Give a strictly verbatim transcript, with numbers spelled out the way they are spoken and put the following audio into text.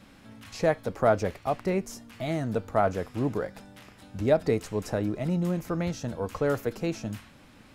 Check the project updates and the project rubric. The updates will tell you any new information or clarification